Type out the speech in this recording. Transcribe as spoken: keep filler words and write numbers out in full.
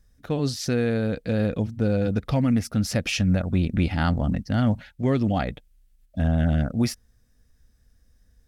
because uh, uh, of the, the common misconception that we, we have on it. Now, worldwide, uh, we